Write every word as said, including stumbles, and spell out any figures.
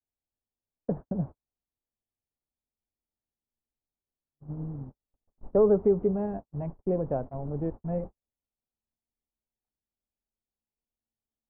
हम्म, चलो fifty fifty मैं next play में चाहता हूँ मुझे इसमें।